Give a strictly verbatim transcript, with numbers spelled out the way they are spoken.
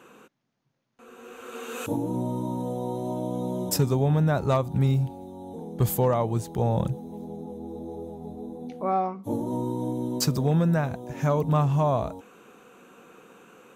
To the woman that loved me before I was born. Wow. To the woman that held my heart